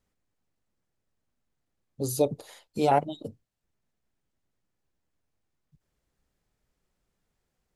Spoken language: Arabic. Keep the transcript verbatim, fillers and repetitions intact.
بالظبط. يعني